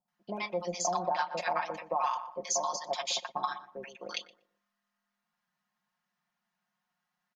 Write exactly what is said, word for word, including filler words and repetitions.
He met with his own doctor Arthur Brock, who is also touched upon briefly.